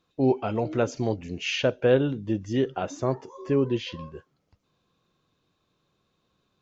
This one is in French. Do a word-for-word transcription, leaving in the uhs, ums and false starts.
au à l'emplacement d'une chapelle dédiée à sainte Théodechilde.